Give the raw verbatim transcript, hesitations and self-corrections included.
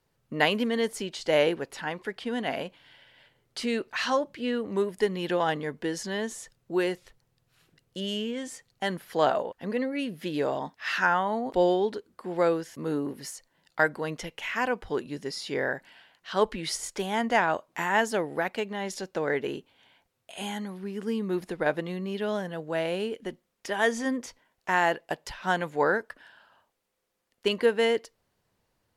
ninety minutes each day with time for Q and A to help you move the needle on your business with ease and flow. I'm going to reveal how bold growth moves are going to catapult you this year, help you stand out as a recognized authority, and really move the revenue needle in a way that doesn't add a ton of work. Think of it